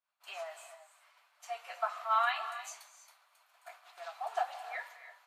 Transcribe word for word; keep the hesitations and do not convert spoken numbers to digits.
is take it behind, if I can get a hold of it here.